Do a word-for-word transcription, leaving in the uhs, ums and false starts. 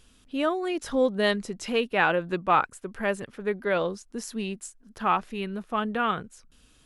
He only told them to take out of the box the present for the girls, the sweets, the toffee, and the fondants.